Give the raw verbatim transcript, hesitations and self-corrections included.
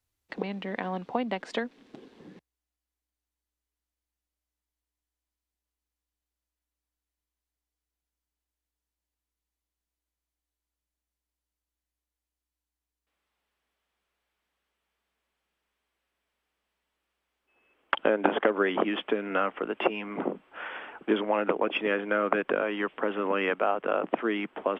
Commander Alan Poindexter. And Discovery Houston uh, for the team. Just wanted to let you guys know that uh, you're presently about uh, three plus